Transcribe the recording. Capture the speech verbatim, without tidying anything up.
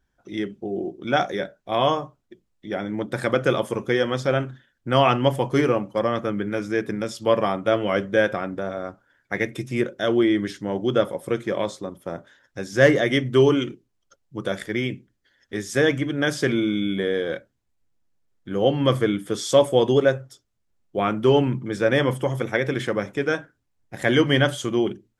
يبقوا لا يا اه يعني المنتخبات الافريقيه مثلا نوعا ما فقيره مقارنه بالناس ديت. الناس بره عندها معدات، عندها حاجات كتير قوي مش موجوده في افريقيا اصلا. فازاي اجيب دول متاخرين؟ ازاي اجيب الناس اللي, اللي هم في ال- في الصفوه دولت وعندهم ميزانيه مفتوحه في الحاجات اللي شبه كده، اخليهم ينافسوا دول؟